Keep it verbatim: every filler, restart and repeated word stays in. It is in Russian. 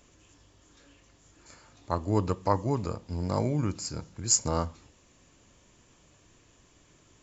Погода, погода, но на улице весна.